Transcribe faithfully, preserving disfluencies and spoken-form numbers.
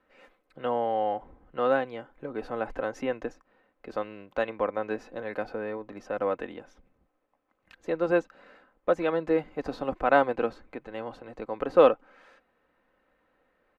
no, no daña lo que son las transientes, que son tan importantes en el caso de utilizar baterías. ¿Sí? Entonces, básicamente estos son los parámetros que tenemos en este compresor.